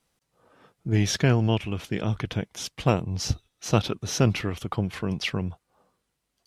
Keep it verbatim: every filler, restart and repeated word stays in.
The scale model of the architect's plans sat at the centre of the conference room.